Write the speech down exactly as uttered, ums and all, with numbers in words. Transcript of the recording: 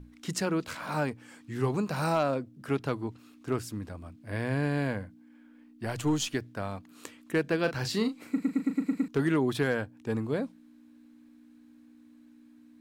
기차로 다 유럽은 다 그렇다고 들었습니다만. 에, 야 좋으시겠다. 그랬다가 다시 독일로 오셔야 되는 거예요?